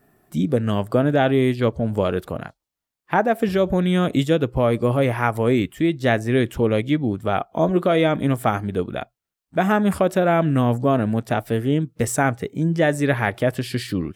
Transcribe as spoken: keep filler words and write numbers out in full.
دی به ناوگان دریایی ژاپن وارد کنند. هدف ژاپنی‌ها ایجاد پایگاه‌های هوایی توی جزیره تولاگی بود و آمریکایی‌ها هم اینو فهمیده بودن. به همین خاطر هم ناوگان متفقین به سمت این جزیره حرکتش رو شروع